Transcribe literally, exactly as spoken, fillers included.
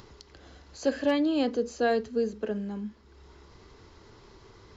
сохрани этот сайт в избранном